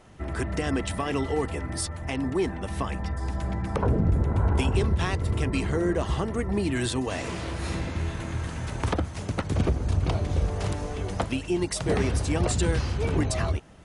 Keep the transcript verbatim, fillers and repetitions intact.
could damage vital organs and win the fight. The impact can be heard a hundred meters away. The inexperienced youngster retaliates.